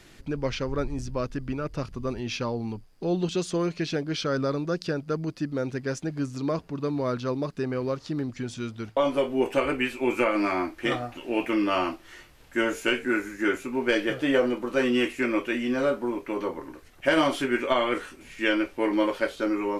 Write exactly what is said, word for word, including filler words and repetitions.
Başa vuran inzibati bina taxtadan inşa olunub. Olduqca soyuq keçən qış aylarında kənddə bu tip məntəqəsini qızdırmaq, burada müalicə almaq demək olar ki, mümkünsüzdür. Ancaq bu otağı biz ocaqla, pet odunla görsək, gözü görsün. Bu vəziyyətdə yəni burada inyeksiyon otağı, iynələr burada otağa vurulur. Hər hansı bir ağır yəni formalı xəstəmiz olan